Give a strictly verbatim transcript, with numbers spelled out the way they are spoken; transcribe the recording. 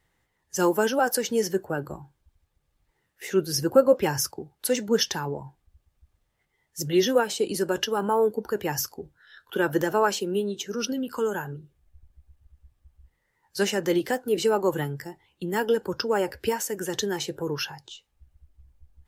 Zauważyła coś niezwykłego. Wśród zwykłego piasku coś błyszczało. Zbliżyła się i zobaczyła małą kubkę piasku, która wydawała się mienić różnymi kolorami. Zosia delikatnie wzięła go w rękę i nagle poczuła, jak piasek zaczyna się poruszać.